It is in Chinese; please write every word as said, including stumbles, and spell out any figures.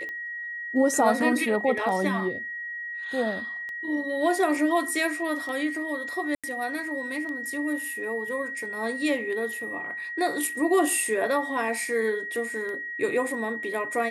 我可小时候能跟这个比学过较像。陶艺，对，我我小时候接触了陶艺之后，我就特别喜欢，但是我没什么机会学，我就是只能业余的去玩儿。那如果学的话，是就是有有什么比较专